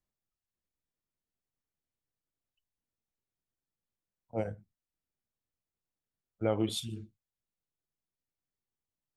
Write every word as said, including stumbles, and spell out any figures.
Ouais, la Russie.